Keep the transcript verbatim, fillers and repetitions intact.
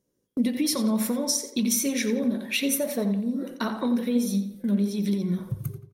Depuis son enfance, il séjourne chez sa famille à Andrézy dans les Yvelines.